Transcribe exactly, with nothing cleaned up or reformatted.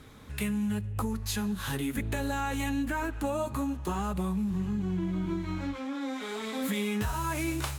என்ன கூச்சம் ஹரிவிட்டலா என்றால் போகும் பாபம் வீணாய்